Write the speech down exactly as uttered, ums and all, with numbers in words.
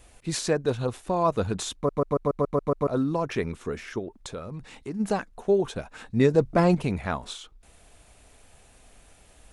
He said that her father had spoken a lodging for a short term in that quarter near the banking house.